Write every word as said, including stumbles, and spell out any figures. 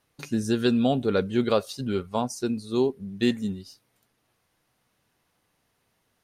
les événements de la biographie de Vincenzo Bellini.